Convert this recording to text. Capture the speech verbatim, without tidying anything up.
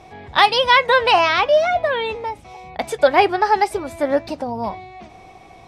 ありがとね、ありがとうみんな。ちょっとライブの話もするけど、